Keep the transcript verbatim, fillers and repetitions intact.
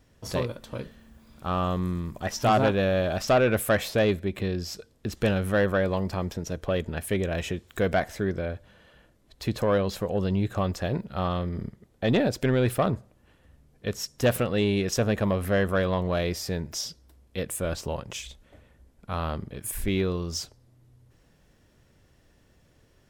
I saw that tweet. Um, I started that... a I started a fresh save because it's been a very very long time since I played, and I figured I should go back through the tutorials for all the new content. Um, and yeah, it's been really fun. It's definitely it's definitely come a very very long way since it first launched. Um, it feels